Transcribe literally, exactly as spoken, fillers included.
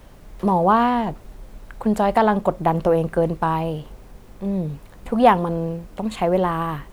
หมอว่าคุณจอยกำลังกดดันตัวเองเกินไปอืมทุกอย่างมันต้องใช้เวลา